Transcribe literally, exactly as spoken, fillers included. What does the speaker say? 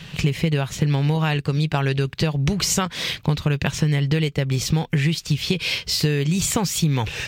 Les faits de harcèlement moral commis par le docteur Bouxin contre le personnel de l'établissement justifiaient ce licenciement.